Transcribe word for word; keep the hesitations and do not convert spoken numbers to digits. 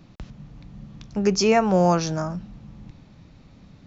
где можно